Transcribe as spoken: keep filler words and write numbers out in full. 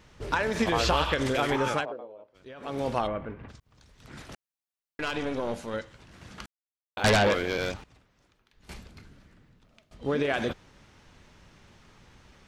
I didn't see the shotgun. I mean the sniper. Yep, I'm going power weapon. You're not even going for it. I got oh, it. Yeah. Where they at? The